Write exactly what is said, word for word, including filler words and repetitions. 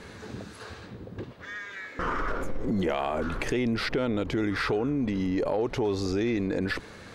Ja, die Krähen stören natürlich schon. Die Autos sehen entsprechend